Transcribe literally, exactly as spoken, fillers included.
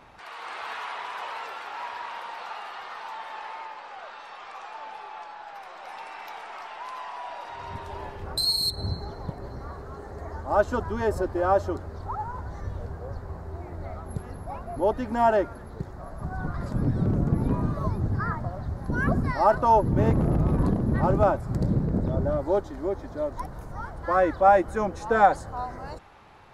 Աշոտ, դու ես հտե, Աշոտ։ Մոտիկ նարեք։ Արտո, մեկ, հարված։ Լավ, ոչինչ, ոչինչ, Արտո։ Պայ, պայ, ծյոմ, չտաս։